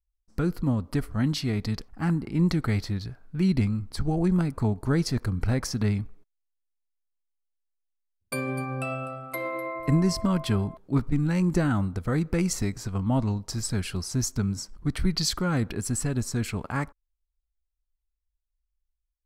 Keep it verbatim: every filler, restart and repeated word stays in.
both more differentiated and integrated, leading to what we might call greater complexity. In this module, we've been laying down the very basics of a model to social systems, which we described as a set of social actors